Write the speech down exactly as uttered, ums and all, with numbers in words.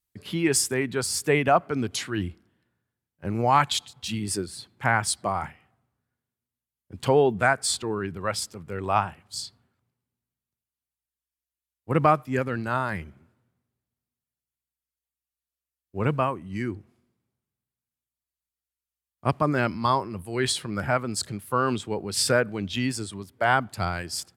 Zacchaeus, they just stayed up in the tree and watched Jesus pass by and told that story the rest of their lives. What about the other nine? What about you? Up on that mountain, a voice from the heavens confirms what was said when Jesus was baptized.